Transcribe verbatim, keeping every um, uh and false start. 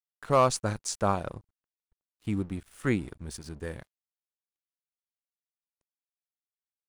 Cross that stile, he would be free of Missus Adair.